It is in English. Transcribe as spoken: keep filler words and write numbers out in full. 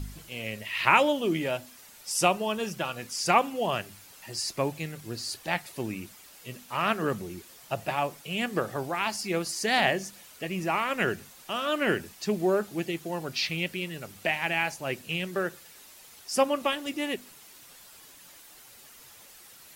And hallelujah, someone has done it. Someone has spoken respectfully and honorably about Amber. Horacio says that he's honored, honored to work with a former champion and a badass like Amber. Someone finally did it.